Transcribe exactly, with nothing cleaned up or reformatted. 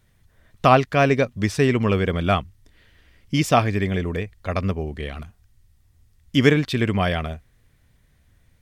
താൽക്കാലിക വിസയിലുമുള്ളവരുമെല്ലാം ഈ സാഹചര്യങ്ങളിലൂടെ കടന്നുപോവുകയാണ്. ഇവരിൽ ചിലരുമായാണ്